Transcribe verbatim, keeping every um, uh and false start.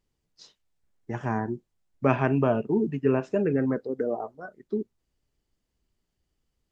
Ya kan? Bahan baru dijelaskan dengan metode lama itu